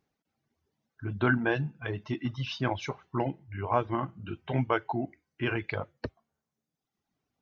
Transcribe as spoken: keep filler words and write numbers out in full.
Le dolmen a été édifié en surplomb du ravin de Tombaco Erreka.